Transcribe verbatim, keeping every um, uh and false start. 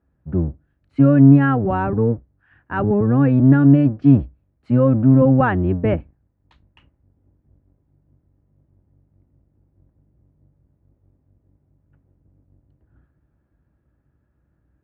dùn tí ó ní àwọ̀ aró. Àwòrán iná méjì tí ó dúró wà níbẹ̀.